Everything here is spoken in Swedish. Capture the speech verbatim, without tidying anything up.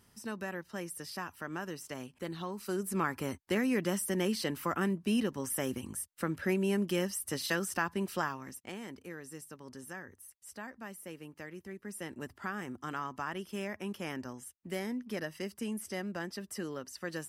There's no better place to shop for Mother's Day than Whole Foods Market. They're your destination for unbeatable savings. From premium gifts to show-stopping flowers and irresistible desserts. Start by saving thirty-three percent with Prime on all body care and candles. Then get a fifteen-stem bunch of tulips for just